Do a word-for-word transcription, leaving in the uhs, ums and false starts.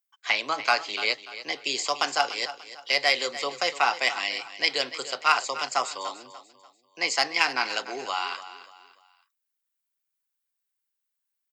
ให้เมืองตาขี้เหล็กในปีสองพันยี่สิบเอ็ดและได้เริ่มส่งไฟฟ้าไปให้ในเดือนพฤษภาคมสองพันยี่สิบสองในสัญญานั้นระบุว่า